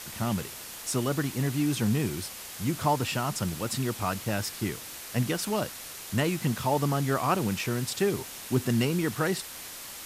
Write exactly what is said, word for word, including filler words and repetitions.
Comedy, celebrity interviews, or news, you call the shots on what's in your podcast queue. And guess what? Now you can call them on your auto insurance too with the Name Your Price